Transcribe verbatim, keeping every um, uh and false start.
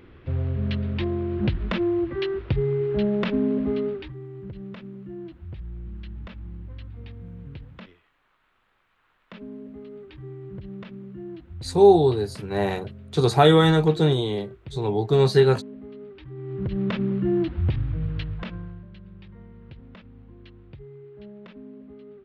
そうですね。ちょっと幸いなことに、その僕の生活、